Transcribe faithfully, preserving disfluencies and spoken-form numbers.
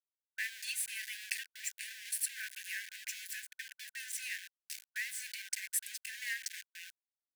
Beim diesjährigen Krippenspiel musste Maria und Joseph improvisieren, weil sie den Text nicht gelernt hatten.